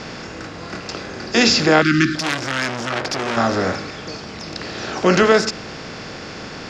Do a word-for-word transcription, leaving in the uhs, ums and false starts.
Ich werde mit dir sein, sagte Jahwe. Und du wirst